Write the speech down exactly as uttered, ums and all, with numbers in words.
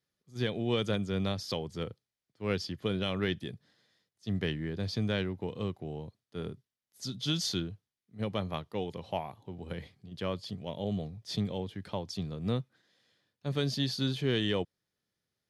之前乌俄战争那守着土耳其不能让瑞典进北约，但现在如果俄国的支支持没有办法够的话，会不会你就要往欧盟亲欧去靠近了呢？但分析师却也有